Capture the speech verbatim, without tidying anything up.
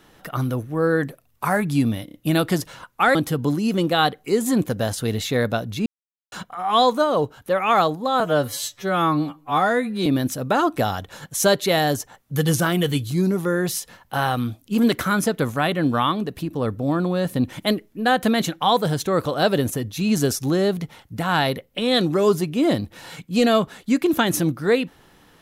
on the word argument, you know, because argument to believe in God isn't the best way to share about Jesus. Although there are a lot of strong arguments about God, such as the design of the universe, um, even the concept of right and wrong that people are born with, and, and not to mention all the historical evidence that Jesus lived, died, and rose again. You know, you can find some great